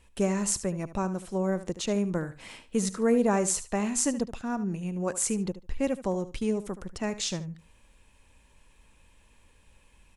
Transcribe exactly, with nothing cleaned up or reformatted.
gasping upon the floor of the chamber, his great eyes fastened upon me in what seemed a pitiful appeal for protection.